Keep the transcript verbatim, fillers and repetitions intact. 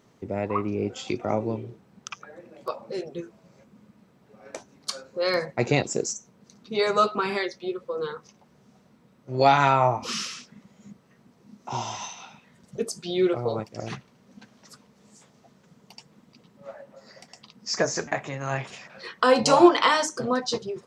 bad A D H D problem. Fucking dude. There. I can't sit. Here, look, my hair is beautiful now. Wow. Oh. It's beautiful. Oh my god. Just gotta sit back in like. I don't ask much of you.